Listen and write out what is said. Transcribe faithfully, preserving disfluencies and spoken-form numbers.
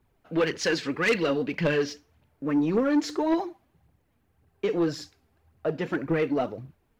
what it says for grade level, because when you were in school, it was a different grade level.